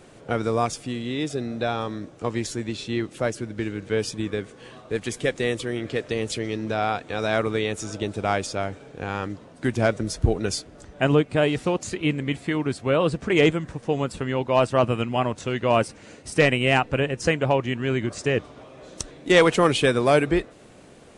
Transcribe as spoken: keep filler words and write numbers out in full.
over the last few years, and um, obviously this year, faced with a bit of adversity, they've they've just kept answering and kept answering, and uh, you know, they had all the answers again today. So um, good to have them supporting us. And Luke, uh, your thoughts in the midfield as well? It was a pretty even performance from your guys rather than one or two guys standing out, but it, it seemed to hold you in really good stead. Yeah, we're trying to share the load a bit.